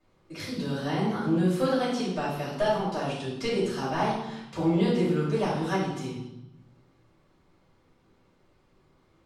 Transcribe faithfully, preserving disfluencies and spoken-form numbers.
Écrit de Rennes, ne faudrait-il pas faire davantage de télétravail pour mieux développer la ruralité?